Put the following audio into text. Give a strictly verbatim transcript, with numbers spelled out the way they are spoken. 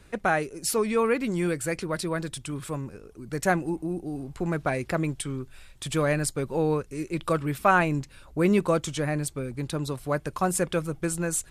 By, so you already knew exactly what you wanted to do from the time Uphume by coming to, to Johannesburg, or it got refined when you got to Johannesburg in terms of what the concept of the business